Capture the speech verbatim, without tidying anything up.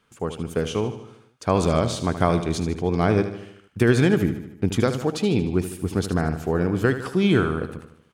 enforcement official tells us, my colleague Jason Leopold and I, that there's an interview in two thousand fourteen with, with Mister Manafort, and it was very clear at the